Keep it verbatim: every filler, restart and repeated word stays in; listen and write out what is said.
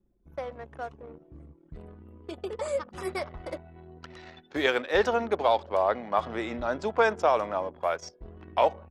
Für Ihren älteren Gebrauchtwagen machen wir Ihnen einen super Entzahlungnahmepreis. Auch